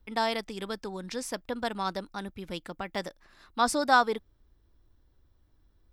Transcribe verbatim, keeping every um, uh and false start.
இரண்டாயிரத்து இருபத்தி ஒன்று செப்டம்பர் மாதம் அனுப்பி வைக்கப்பட்டது. மசோதாவிற்கு